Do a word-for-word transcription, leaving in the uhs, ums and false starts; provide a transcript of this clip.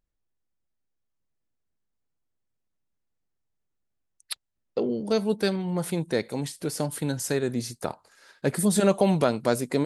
O Revolut é uma fintech, é uma instituição financeira digital. Aqui funciona como banco, basicamente.